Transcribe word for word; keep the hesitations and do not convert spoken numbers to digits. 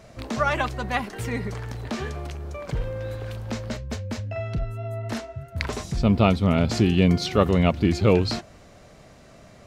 Right off the bat too. Sometimes when I see Yen struggling up these hills,